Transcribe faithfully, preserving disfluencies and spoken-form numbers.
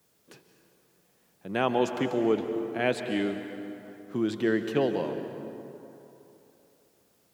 And now most people would ask you, who is Gary Kildall?